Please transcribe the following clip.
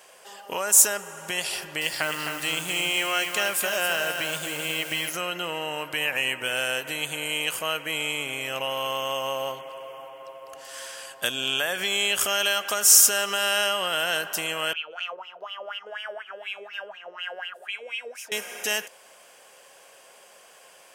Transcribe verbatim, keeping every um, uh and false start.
وسبح بحمده وكفى به بذنوب عباده خبيرا الذي خلق السماوات والأرض ستة